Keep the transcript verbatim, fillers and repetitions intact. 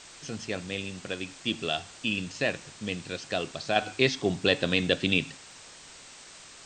essencialment impredictible i incert, mentre que el passat és completament definit.